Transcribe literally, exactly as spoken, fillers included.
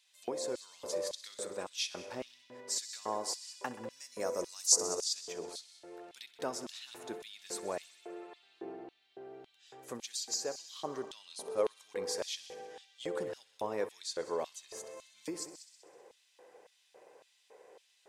voiceover artist goes without champagne, cigars, and many other lifestyle essentials. But it doesn't have to be this way. From just several hundred dollars per recording session, you can help buy a voiceover artist. This